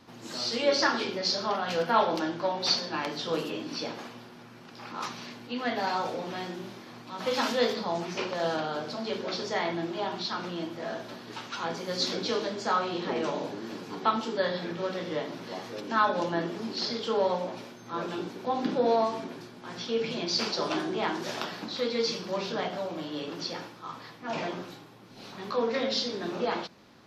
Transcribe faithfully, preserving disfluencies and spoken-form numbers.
十月上旬的时候呢，有到我们公司来做演讲，好，因为呢，我们啊非常认同这个钟杰博士在能量上面的啊这个成就跟造诣，还有帮助的很多的人。那我们是做啊能光波啊贴片是走能量的，所以就请博士来跟我们演讲啊，让我们能够认识能量。